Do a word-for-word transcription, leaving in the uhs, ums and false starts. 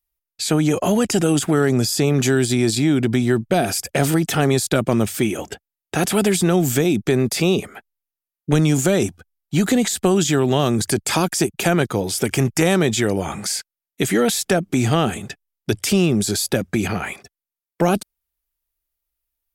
So you owe it to those wearing the same jersey as you to be your best every time you step on the field. That's why there's no vape in team. When you vape, you can expose your lungs to toxic chemicals that can damage your lungs. If you're a step behind, the team's a step behind. Brought